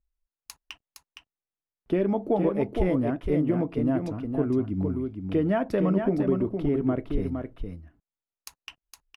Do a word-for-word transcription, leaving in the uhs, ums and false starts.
Ker mokwongo e Kenya en Jomo Kenyatta koluwe gi Moi. Kenyatta ema nokwongo bedo ker mar Kenya.